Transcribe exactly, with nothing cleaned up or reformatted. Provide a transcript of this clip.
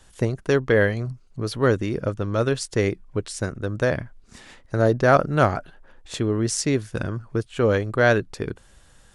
think their bearing was worthy of the mother state which sent them there, and I doubt not she will receive them with joy and gratitude.